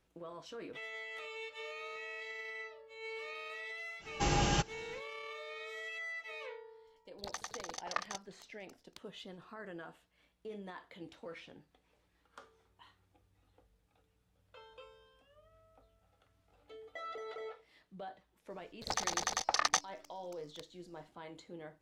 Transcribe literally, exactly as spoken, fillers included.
Well, I'll show you. It won't stay. I don't have the strength to push in hard enough in that contortion. But for my E strings, I always just use my fine tuner